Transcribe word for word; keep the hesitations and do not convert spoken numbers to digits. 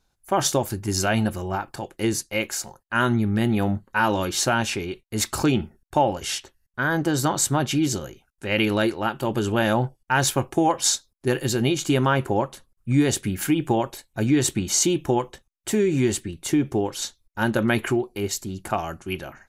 First off, the design of the laptop is excellent. Aluminium alloy sachet is clean, polished, and does not smudge easily. Very light laptop as well. As for ports, there is an H D M I port, U S B three port, a U S B C port, two U S B two ports, and a micro S D card reader.